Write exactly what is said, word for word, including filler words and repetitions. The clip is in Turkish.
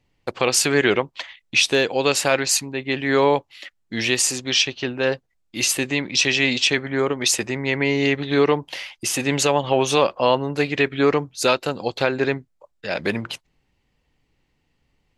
parası veriyorum. İşte oda servisim de geliyor. Ücretsiz bir şekilde istediğim içeceği içebiliyorum. İstediğim yemeği yiyebiliyorum. İstediğim zaman havuza anında girebiliyorum. Zaten otellerin, yani benim